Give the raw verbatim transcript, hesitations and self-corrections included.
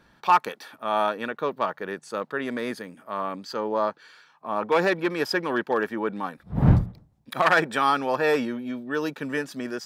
pocket, uh, in a coat pocket. It's uh, pretty amazing. Um, so uh, uh, go ahead and give me a signal report if you wouldn't mind. All right, John. Well, hey, you, you really convinced me this